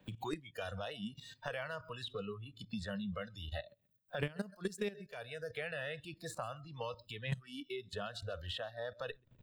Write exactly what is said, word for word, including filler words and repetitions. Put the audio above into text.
कि कोई भी कार्रवाई हरियाणा पुलिस वालों ही की जानी बनती है। हरियाणा पुलिस के अधिकारियों का कहना है कि किसान की मौत किवें हुई यह जांच का विषय है, पर